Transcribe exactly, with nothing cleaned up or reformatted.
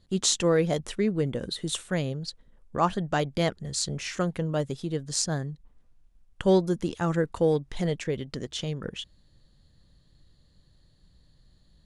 Each story had three windows whose frames, rotted by dampness and shrunken by the heat of the sun, told that the outer cold penetrated to the chambers.